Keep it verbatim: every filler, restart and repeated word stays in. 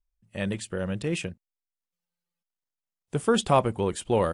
and experimentation. The first topic we'll explore